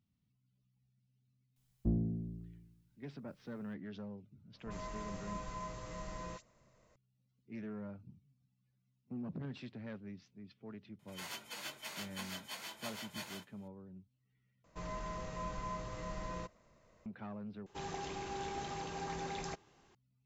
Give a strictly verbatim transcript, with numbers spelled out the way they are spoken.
I guess about seven or eight years old, I started stealing drinks. Either, uh, well, my parents used to have these these forty-two parties, and quite a few people would come over, and Collins or